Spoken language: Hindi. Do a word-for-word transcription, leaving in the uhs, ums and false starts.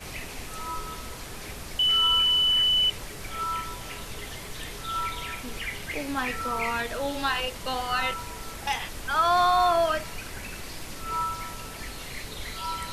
Oh my god, oh my god. Oh.